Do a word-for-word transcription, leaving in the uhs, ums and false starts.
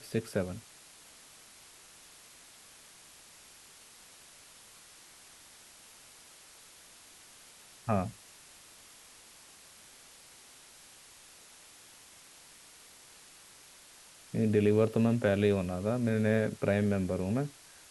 Six seven. हाँ ये deliver तो मैम पहले ही होना था, मैंने प्राइम मेंबर हूँ मैं।